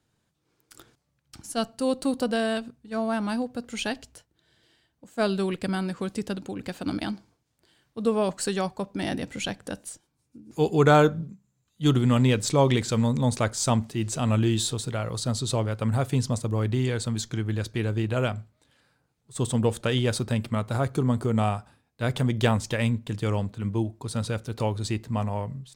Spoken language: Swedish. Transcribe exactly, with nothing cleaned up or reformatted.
Så att då totade jag och Emma ihop ett projekt och följde olika människor och tittade på olika fenomen. Och då var också Jakob med i det projektet. Och, och där gjorde vi några nedslag, liksom, någon, någon slags samtidsanalys och sådär. Och sen så sa vi att men här finns massa bra idéer som vi skulle vilja sprida vidare. Och så som det ofta är så tänker man att det här skulle man kunna, det här kan vi ganska enkelt göra om till en bok. Och sen så efter ett tag så sitter man och